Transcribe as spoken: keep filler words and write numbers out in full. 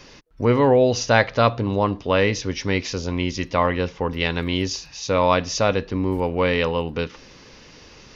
We were all stacked up in one place, which makes us an easy target for the enemies, so I decided to move away a little bit.